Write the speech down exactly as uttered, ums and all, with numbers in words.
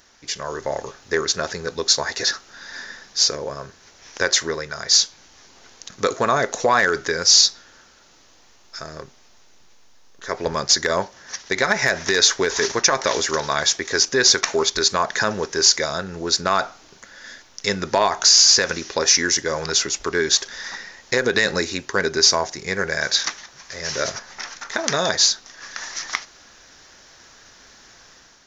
H and R revolver. There is nothing that looks like it. So um, that's really nice. But when I acquired this uh, a couple of months ago, the guy had this with it, which I thought was real nice, because this, of course, does not come with this gun, was not in the box seventy plus years ago when this was produced. Evidently, he printed this off the internet, and uh, kind of nice.